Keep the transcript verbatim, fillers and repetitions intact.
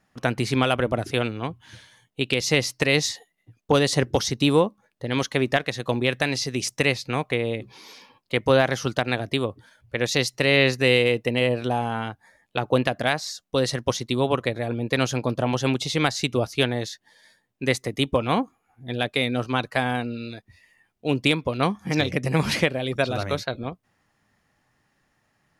importantísima la preparación, ¿no? Y que ese estrés puede ser positivo, tenemos que evitar que se convierta en ese distrés, ¿no? Que, que pueda resultar negativo. Pero ese estrés de tener la, la cuenta atrás puede ser positivo porque realmente nos encontramos en muchísimas situaciones de este tipo, ¿no? En la que nos marcan un tiempo, ¿no? En sí, el que tenemos que realizar las cosas, ¿no?